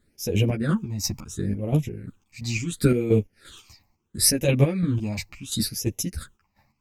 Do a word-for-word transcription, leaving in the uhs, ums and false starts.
Ça, j'aimerais bien, mais c'est pas, c'est, voilà, je, je dis juste, euh, cet album, il y a, je sais plus, six ou sept titres.